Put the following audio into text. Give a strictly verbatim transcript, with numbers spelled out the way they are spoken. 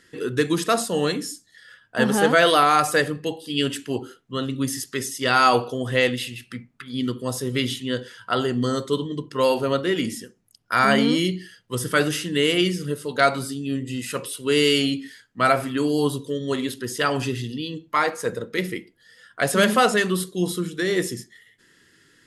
degustações. Aí uhum. você vai lá, serve um pouquinho, tipo, uma linguiça especial, com relish de pepino, com uma cervejinha alemã, todo mundo prova, é uma delícia. Aí uhum. você faz o chinês, um refogadozinho de chop suey, maravilhoso, com um molhinho especial, um gergelim, pá, etcétera. Perfeito. Aí você vai fazendo os cursos desses,